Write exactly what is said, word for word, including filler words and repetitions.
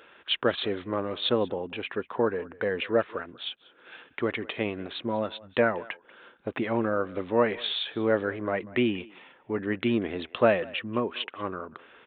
Expressive monosyllable just recorded bears reference, to entertain the smallest doubt that the owner of the voice, whoever he might be, would redeem his pledge most honorably.